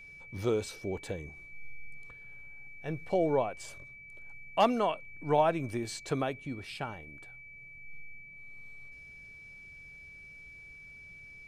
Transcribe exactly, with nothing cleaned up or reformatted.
verse fourteen. And Paul writes, I'm not writing this to make you ashamed.